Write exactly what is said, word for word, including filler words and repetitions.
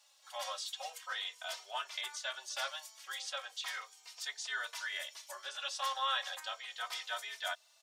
Call us toll-free at one eight seven seven, three seven two, six zero three eight or visit us online at w w w dot